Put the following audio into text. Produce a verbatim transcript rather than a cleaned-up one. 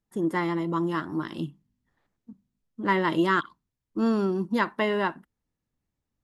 ตัดสินใจอะไรบางอย่างใหม่หลายๆอย่างอืมอยากไปแบบ